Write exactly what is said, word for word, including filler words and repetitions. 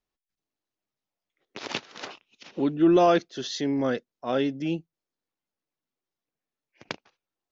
Would you like to see my I D?